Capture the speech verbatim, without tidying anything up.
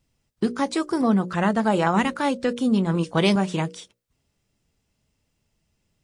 羽化直後の体が柔らかい時にのみこれが開き、